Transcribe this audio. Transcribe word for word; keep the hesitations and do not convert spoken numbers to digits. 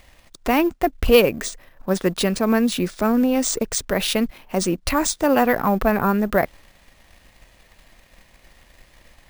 "Thank the pigs," was the gentleman's euphonious expression as he tossed the letter open on the breakfast.